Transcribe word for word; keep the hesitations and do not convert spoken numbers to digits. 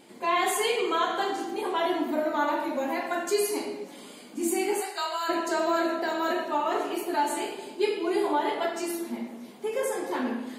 कैसे मात्र जितनी हमारी वर्णमाला के वर्ण है पच्चीस है, जिसे जैसे कवर, चवर, टवर, पवर, इस तरह से ये पूरे हमारे पच्चीस हैं, ठीक है, संख्या में।